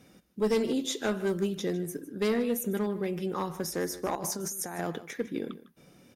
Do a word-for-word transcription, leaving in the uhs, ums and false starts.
Within each of the legions, various middle-ranking officers were also styled tribune.